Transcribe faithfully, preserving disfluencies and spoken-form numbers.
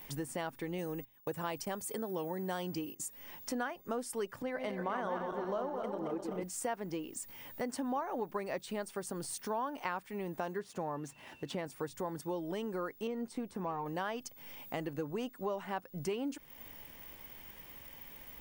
this afternoon with high temps in the lower nineties. Tonight, mostly clear and mild with a low in the low to mid seventies. Then tomorrow will bring a chance for some strong afternoon thunderstorms. The chance for storms will linger into tomorrow night. End of the week will have danger.